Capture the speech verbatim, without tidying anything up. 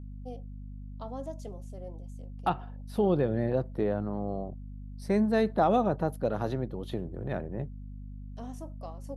で、泡立ちもするんですよ、結あ、構。そうだよね。だって、あの、洗剤って泡が立つから初めて落ちるんだよね、あれね。あ、そっか、そ